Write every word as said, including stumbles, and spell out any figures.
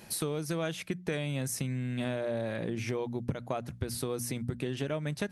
pessoas, eu acho que tem, assim, é, jogo pra quatro pessoas, assim, porque geralmente é